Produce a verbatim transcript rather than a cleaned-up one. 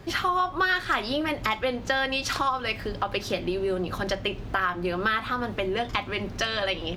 ชอบมากค่ะยิ่งเป็นแอดเวนเจอร์นี่ชอบเลยคือเอาไปเขียนรีวิวนี่คนจะติดตามเยอะมากถ้ามันเป็นเรื่องแอดเวนเจอร์อะไรอย่างงี้